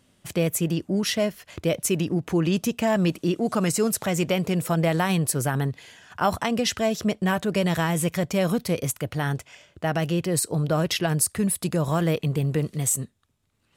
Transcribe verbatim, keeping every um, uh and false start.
Der C D U-Chef, der C D U-Politiker mit E U-Kommissionspräsidentin von der Leyen zusammen. Auch ein Gespräch mit NATO-Generalsekretär Rutte ist geplant. Dabei geht es um Deutschlands künftige Rolle in den Bündnissen.